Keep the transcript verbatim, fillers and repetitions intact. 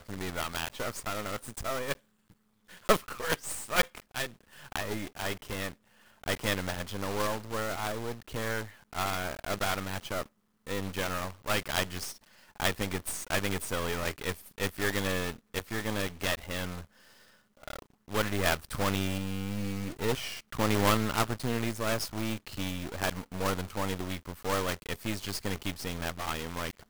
You mean about matchups? I don't know what to tell you. Of course, like I, I, I can't, I can't imagine a world where I would care uh, about a matchup in general. Like I just, I think it's, I think it's silly. Like if, if you're gonna, if you're gonna get him, uh, what did he have? twenty-ish, twenty-one opportunities last week. He had more than twenty the week before. Like if he's just gonna keep seeing that volume, like